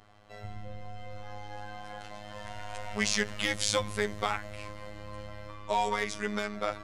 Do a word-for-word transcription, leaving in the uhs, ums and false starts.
We should give something back. Always remember,